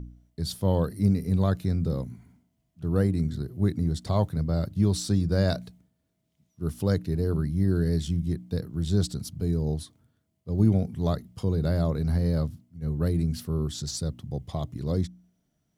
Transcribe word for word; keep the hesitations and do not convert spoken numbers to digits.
as far in, in like in the the ratings that Whitney was talking about, you'll see that reflected every year as you get that resistance bills. But we won't like pull it out and have, you know, ratings for susceptible population.